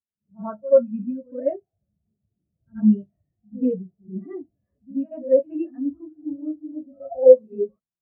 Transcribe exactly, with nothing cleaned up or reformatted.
ঝটপট ভিডিও করে আমি দিয়ে দিচ্ছি। হ্যাঁ, দুইটা ড্রেসেরই আমি খুব সুন্দর সুন্দর দুটো কোড দিয়েছি।